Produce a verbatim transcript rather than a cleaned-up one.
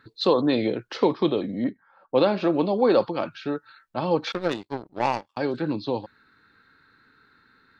做那个臭臭的鱼，我当时闻到味道不敢吃，然后吃了以后，哇，还有这种做法。